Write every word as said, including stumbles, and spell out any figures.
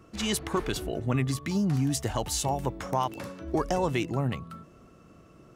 Technology is purposeful when it is being used to help solve a problem or elevate learning.